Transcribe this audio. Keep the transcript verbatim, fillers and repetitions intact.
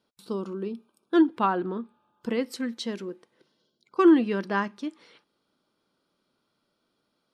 sorului, în palmă, prețul cerut. Conul Iordache